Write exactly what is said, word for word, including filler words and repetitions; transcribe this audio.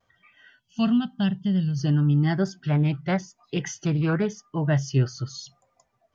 Forma parte de los denominados planetas exteriores o gaseosos.